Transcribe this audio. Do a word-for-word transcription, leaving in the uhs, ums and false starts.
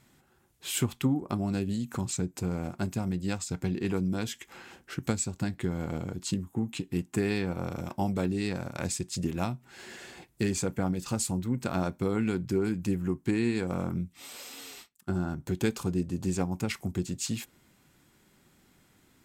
Surtout, à mon avis, quand cet euh, intermédiaire s'appelle Elon Musk, je suis pas certain que euh, Tim Cook était euh, emballé à, à cette idée-là. Et ça permettra sans doute à Apple de développer euh, un, peut-être des, des, des avantages compétitifs